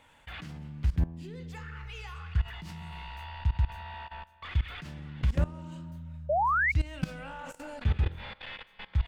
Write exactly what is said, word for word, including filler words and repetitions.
Your generosity